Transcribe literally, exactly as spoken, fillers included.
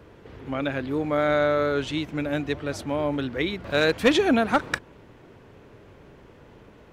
معناها اليوم جيت من ان ديبلاسمون من البعيد، تفاجئنا الحق.